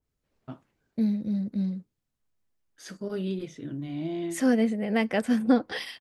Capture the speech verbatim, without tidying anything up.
あ、うんうんうん。すごいいいですよね。そうですね、なんかその